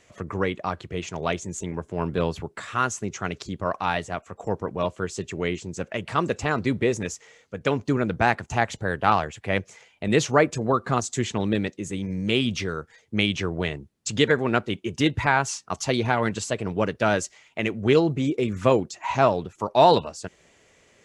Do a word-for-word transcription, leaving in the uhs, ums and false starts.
for great occupational licensing reform bills. We're constantly trying to keep our eyes out for corporate welfare situations of, hey, come to town, do business, but don't do it on the back of taxpayer dollars, okay? And this right to work constitutional amendment is a major, major win. To give everyone an update, it did pass. I'll tell you how in just a second and what it does, and it will be a vote held for all of us.